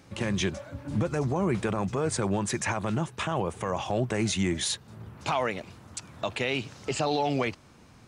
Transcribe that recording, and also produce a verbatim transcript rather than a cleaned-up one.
engine, but they're worried that Alberto wants it to have enough power for a whole day's use. Powering it, okay? It's a long way